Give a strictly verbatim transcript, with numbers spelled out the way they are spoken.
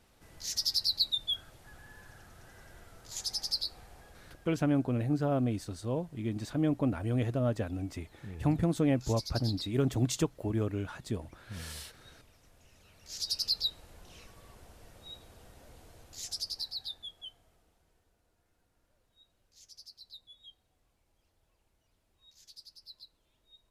특별 사면권을 행사함에 있어서 이게 이제 사면권 남용에 해당하지 않는지, 음. 형평성에 부합하는지 이런 정치적 고려를 하죠. 음.